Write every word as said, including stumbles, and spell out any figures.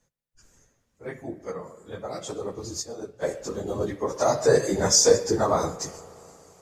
Recupero: le braccia dalla posizione del petto vengono riportate in assetto in avanti.